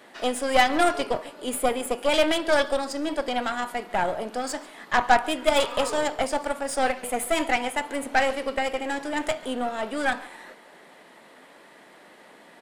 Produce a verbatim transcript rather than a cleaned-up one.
en su diagnóstico y se dice qué elemento del conocimiento tiene más afectado. Entonces, a partir de ahí, esos, esos profesores se centran en esas principales dificultades que tienen los estudiantes y nos ayudan